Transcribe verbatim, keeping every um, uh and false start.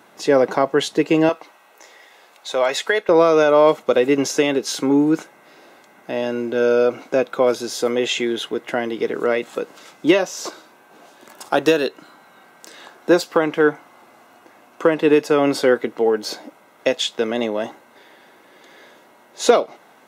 See how the copper's sticking up? So I scraped a lot of that off, but I didn't sand it smooth, and uh, that causes some issues with trying to get it right. But yes, I did it. This printer printed its own circuit boards, etched them anyway. So